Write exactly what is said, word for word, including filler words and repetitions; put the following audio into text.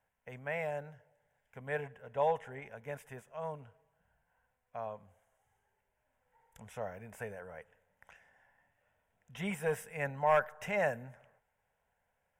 a man committed adultery against his own, um, I'm sorry, I didn't say that right. Jesus in Mark ten